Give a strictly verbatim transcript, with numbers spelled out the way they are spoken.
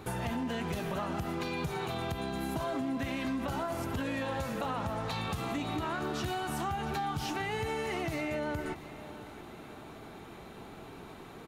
Ende gebracht. Von dem, was früher war, wiegt manches heute noch schwer.